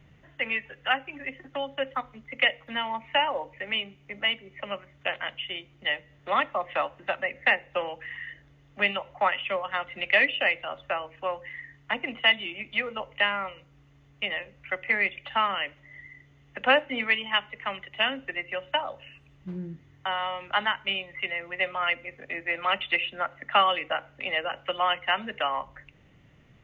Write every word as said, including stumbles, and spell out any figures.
The thing is, I think this is also something to get to know ourselves. I mean, maybe some of us don't actually, you know, like ourselves. Does that make sense? Or we're not quite sure how to negotiate ourselves. Well, I can tell you, you, you were locked down, you know, for a period of time. The person you really have to come to terms with is yourself. Mm. Um, and that means, you know, within my within my tradition, that's the Kali, that's, you know, that's the light and the dark.